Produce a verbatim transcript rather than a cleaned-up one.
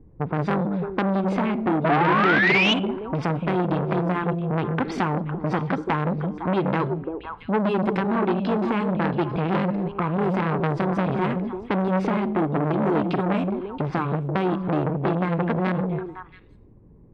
Và rông tầm nhìn xa từ bốn đến mười ki lô mét, gió Tây đến Tây Nam mạnh cấp sáu, giật cấp tám, biển động. Vùng biển từ Cà Mau đến Kiên Giang và Vịnh Thái Lan có mưa rào và dông rải rác, tầm nhìn xa từ bốn đến mười ki lô mét, gió Tây đến Tây Nam cấp năm.